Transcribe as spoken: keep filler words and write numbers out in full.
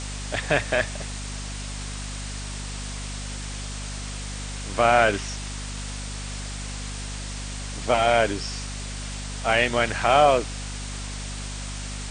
Vários. Vários. A Amy Winehouse.